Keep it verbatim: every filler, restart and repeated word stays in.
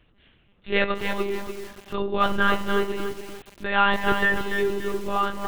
zero two one nine nine. May I present you to one?